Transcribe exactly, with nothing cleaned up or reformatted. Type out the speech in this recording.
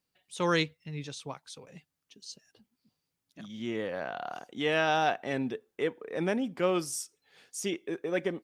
sorry. And he just walks away. Just sad. Yeah. yeah. Yeah. And it, and then he goes, see, like,